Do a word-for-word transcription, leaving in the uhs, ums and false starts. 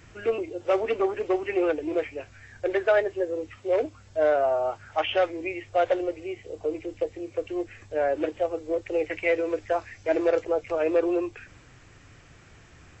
ሁሉም በቡድን በቡድን በቡድን ይሆናል የሚመስለው እንደዛ አይነት ነገሮች ነው አሻብ ዩሪ ስፓታል መግሊስ ኮሚቴዎቻችን ይፈቱ ምርጫ ህግ ወጥ ነው የተካሄደው ምርጫ ያልመረጥናቸው አይመሩንም